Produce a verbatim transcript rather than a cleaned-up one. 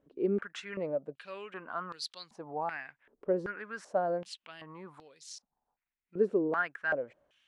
importuning of the cold and unresponsive wire, presently was silenced by a new voice, little like that of